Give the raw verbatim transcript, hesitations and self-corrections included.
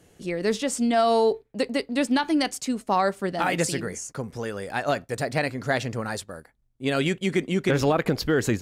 here. There's just no, th th there's nothing that's too far for them. I disagree seems. completely. I like the Titanic can crash into an iceberg. You know, you you can you can. There's a lot of conspiracies